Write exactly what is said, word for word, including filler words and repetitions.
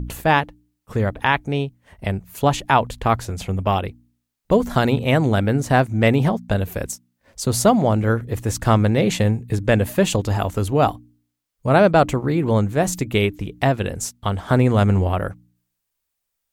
fat, clear up acne, and flush out toxins from the body. Both honey and lemons have many health benefits, so some wonder if this combination is beneficial to health as well. What I'm about to read will investigate the evidence on honey lemon water.